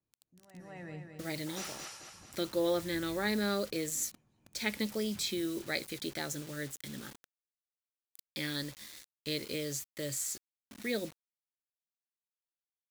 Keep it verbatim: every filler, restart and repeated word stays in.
write a novel. The goal of NaNoWriMo is technically to write fifty thousand words in a month. And it is this real